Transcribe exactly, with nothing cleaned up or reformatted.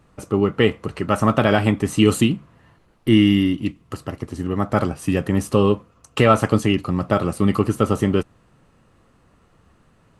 PvP, porque vas a matar a la gente sí o sí. Y, y, pues ¿para qué te sirve matarlas? Si ya tienes todo, ¿qué vas a conseguir con matarlas? Lo único que estás haciendo es